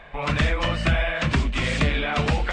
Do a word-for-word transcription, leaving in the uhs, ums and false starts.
Ponemos